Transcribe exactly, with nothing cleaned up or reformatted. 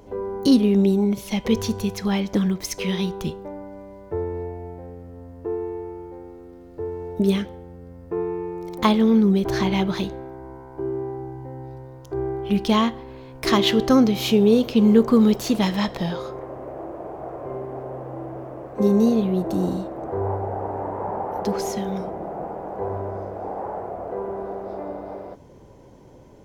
illumine sa petite étoile dans l'obscurité. Bien, allons nous mettre à l'abri. Lucas crache autant de fumée qu'une locomotive à vapeur. Nini lui dit doucement: